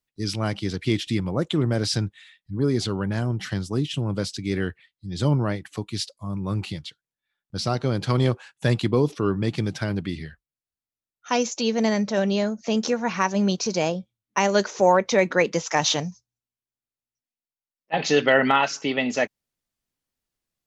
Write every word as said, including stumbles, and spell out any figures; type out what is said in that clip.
Islak. He has a P H D in molecular medicine and really is a renowned translational investigator in his own right, focused on lung cancer. Misako, Antonio, thank you both for making the time to be here. Hi, Stephen and Antonio. Thank you for having me today. I look forward to a great discussion. Thank you very much, Stephen. It's a